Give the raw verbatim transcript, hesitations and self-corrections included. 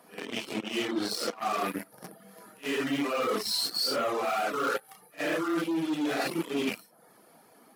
you can use um, it reloads. So uh, for every, I think we need